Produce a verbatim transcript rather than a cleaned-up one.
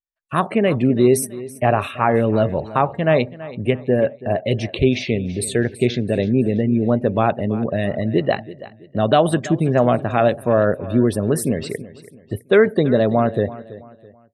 How can I do this at a higher level? How can I get the uh, education, the certification that I need? And then you went about and, uh, and did that. Now, that was the two things I wanted to highlight for our viewers and listeners here. The third thing that I wanted to